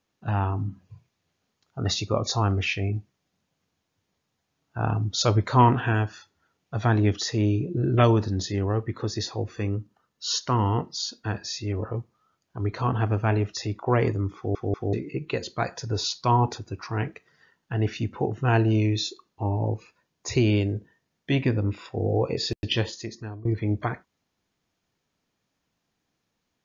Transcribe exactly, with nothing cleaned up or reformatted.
um, unless you've got a time machine. Um, so we can't have a value of t lower than zero because this whole thing starts at zero, and we can't have a value of t greater than four. It gets back to the start of the track, and if you put values of t in bigger than four, it suggests it's now moving back